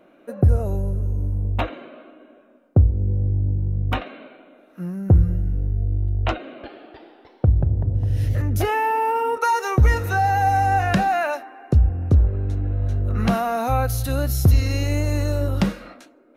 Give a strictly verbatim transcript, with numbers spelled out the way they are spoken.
Go. Mm. Down by the river, my heart stood still.